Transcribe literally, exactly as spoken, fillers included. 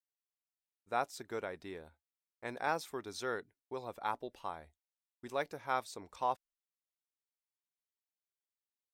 That's a good idea. And as for dessert, we'll have apple pie. We'd like to have some coffee.